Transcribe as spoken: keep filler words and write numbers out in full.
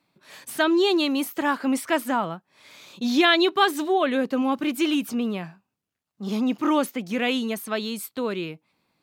сомнениями и страхом и сказала: «Я не позволю этому определить меня. Я не просто героиня своей истории.